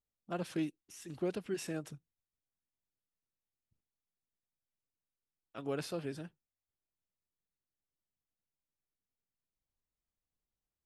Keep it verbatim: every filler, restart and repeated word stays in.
Cara, foi cinquenta por cento. Agora é sua vez, né?